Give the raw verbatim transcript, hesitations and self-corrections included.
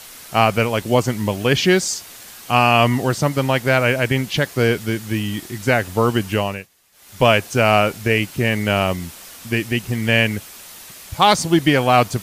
uh, that it like wasn't malicious um, or something like that. I, I didn't check the, the, the exact verbiage on it, but uh, they can um, they they can then possibly be allowed to